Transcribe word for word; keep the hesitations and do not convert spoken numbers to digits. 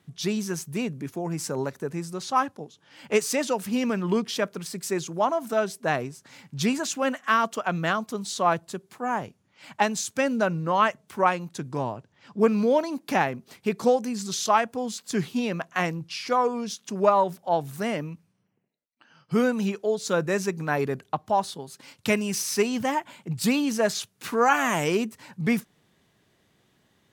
Jesus did before He selected His disciples. It says of Him in Luke chapter six, says, one of those days, Jesus went out to a mountainside to pray and spend the night praying to God. When morning came, He called His disciples to Him and chose twelve of them, whom He also designated apostles. Can you see that? Jesus prayed before